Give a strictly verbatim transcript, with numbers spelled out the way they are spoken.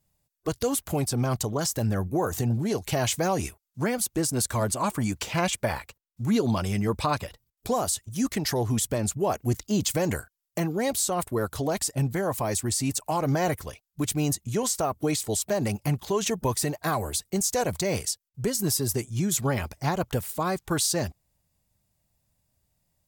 But those points amount to less than their worth in real cash value. Ramps Business Cards offer you cash back, real money in your pocket. Plus, you control who spends what with each vendor. And Ramps software collects and verifies receipts automatically, which means you'll stop wasteful spending and close your books in hours instead of days. Businesses that use Ramp add up to five percent.